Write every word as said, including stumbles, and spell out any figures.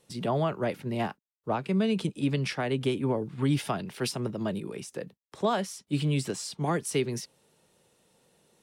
you don't want right from the app. Rocket Money can even try to get you a refund for some of the money wasted. Plus, you can use the Smart Savings